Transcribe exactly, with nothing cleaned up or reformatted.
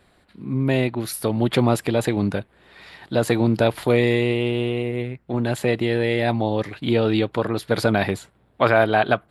Me gustó mucho más que la segunda. La segunda fue una serie de amor y odio por los personajes. O sea, la, la